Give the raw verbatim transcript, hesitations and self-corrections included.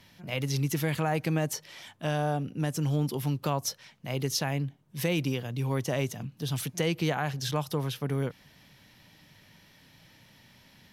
Nee, dit is niet te vergelijken met, uh, met een hond of een kat. Nee, dit zijn veedieren, die hoor je te eten. Dus dan verteken je eigenlijk de slachtoffers, waardoor